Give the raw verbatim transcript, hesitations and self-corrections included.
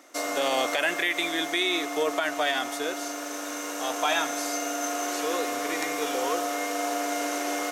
The current rating will be four point five amperes, uh, five amps. So increasing the load.